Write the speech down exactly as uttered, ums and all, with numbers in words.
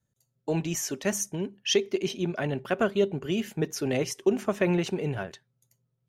Um dies zu testen, schickte ich ihm einen präparierten Brief mit zunächst unverfänglichem Inhalt.